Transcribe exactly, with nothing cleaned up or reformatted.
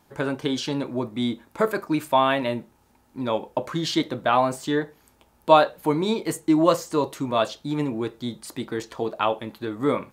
presentation would be perfectly fine and, you know, appreciate the balance here. But for me, it's, it was still too much even with the speakers towed out into the room.